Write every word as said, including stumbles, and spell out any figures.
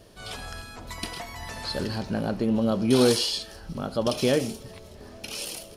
sa lahat ng ating mga viewers, mga kabakyard.